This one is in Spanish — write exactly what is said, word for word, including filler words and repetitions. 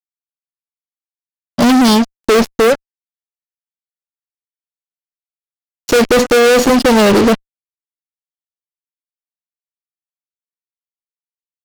Ujú, sí, sí. Sí, que estudias ingeniería.